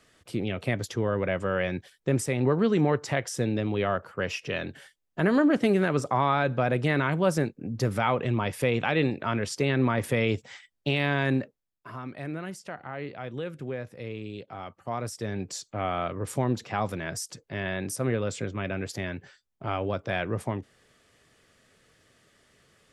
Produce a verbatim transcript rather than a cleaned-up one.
you know, campus tour or whatever, and them saying, we're really more Texan than we are Christian. And I remember thinking that was odd, but again, I wasn't devout in my faith. I didn't understand my faith. And Um, and then I start, I, I lived with a uh, Protestant uh, Reformed Calvinist, and some of your listeners might understand uh, what that Reformed